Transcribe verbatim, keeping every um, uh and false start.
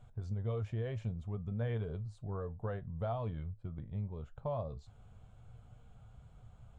His negotiations with the natives were of great value to the English cause.